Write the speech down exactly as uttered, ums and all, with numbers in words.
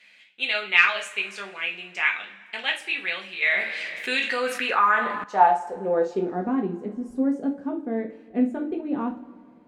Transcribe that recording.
You know, now as things are winding down. And let's be real here, food goes beyond just nourishing our bodies. It's a source of comfort and something we often